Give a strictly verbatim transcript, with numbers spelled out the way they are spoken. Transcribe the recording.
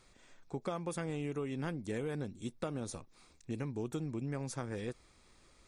국가안보상 행위로 인한 예외는 있다면서 이는 모든 문명사회의